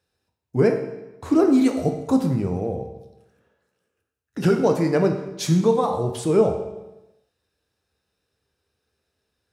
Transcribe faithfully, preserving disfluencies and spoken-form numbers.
왜? 그런 일이 없거든요. 결국 어떻게 되냐면 증거가 없어요.